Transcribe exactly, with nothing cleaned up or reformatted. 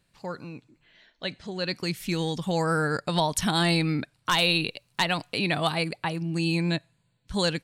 important, like politically fueled horror of all time. I I don't, you know, I, I lean politic